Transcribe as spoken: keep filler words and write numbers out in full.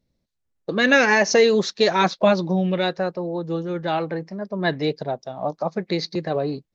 तो मैं ना ऐसे ही उसके आसपास घूम रहा था, तो वो जो जो डाल रही थी ना, तो मैं देख रहा था, और काफी टेस्टी था भाई।